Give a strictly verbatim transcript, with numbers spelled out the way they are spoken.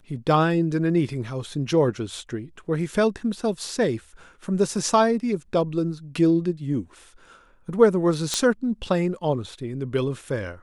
He dined in an eating-house in George's Street, where he felt himself safe from the society of Dublin's gilded youth, and where there was a certain plain honesty in the bill of fare.